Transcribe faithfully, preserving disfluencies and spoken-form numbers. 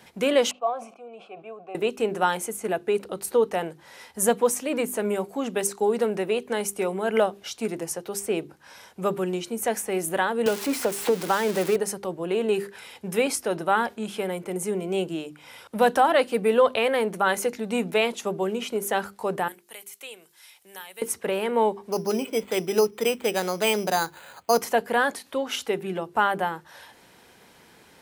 Delež pozitivnih je bil devetindvajset cela pet odstoten. Za posledicami okužbe s kovidom devetnajst je umrlo štirideset oseb. V bolnišnicah se je zdravilo tisoč sto dvaindevetdeset obolelih, dvesto dva jih je na intenzivni negi. V torek je bilo enaindvajset ljudi več v bolnišnicah kot dan predtem. Največ sprejemov v bolnišnici je bilo tretjega novembra. Od takrat to število pada.